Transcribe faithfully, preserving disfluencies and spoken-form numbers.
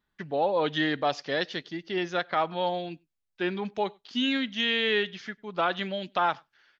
futebol ou de basquete aqui que eles acabam tendo um pouquinho de dificuldade em montar.